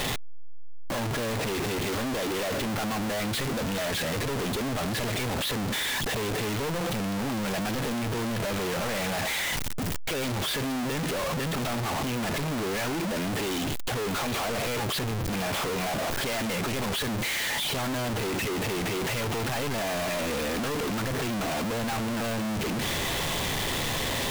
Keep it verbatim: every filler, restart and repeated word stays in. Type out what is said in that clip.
Ok, thì thì thì vấn đề vậy là trung tâm ông đang xác định là sẽ cái đối tượng chính vẫn sẽ là các học sinh. Thì thì với góc nhìn của người làm marketing như tôi, tại vì rõ ràng là các em học sinh đến chỗ đến trung tâm học, nhưng mà cái người ra quyết định thì thường không phải là các em học sinh mà là thường là cha mẹ của các học sinh. Cho nên thì thì thì thì theo tôi thấy là đối tượng marketing mà bên ông nên